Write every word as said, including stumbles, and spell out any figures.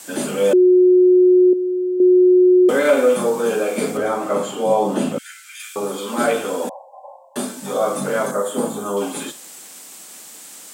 Sobre eu vou daqui прям как словно нажимаете, прям как солнце на улице.